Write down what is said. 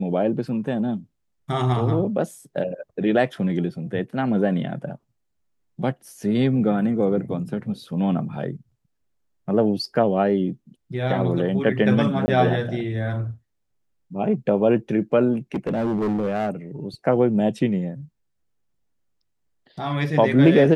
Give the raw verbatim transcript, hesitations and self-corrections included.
Mobile पे सुनते हैं ना, हाँ हाँ हाँ। तो बस रिलैक्स होने के लिए सुनते हैं, इतना मजा नहीं आता। बट सेम गाने को अगर कॉन्सर्ट में सुनो ना भाई, मतलब उसका भाई यार क्या बोले, मतलब पूरी डबल एंटरटेनमेंट मजा आ बदल जाता जाती है। है यार। भाई डबल ट्रिपल कितना भी बोल लो यार, उसका कोई मैच ही नहीं है। हाँ वैसे देखा पब्लिक जाए। ऐसे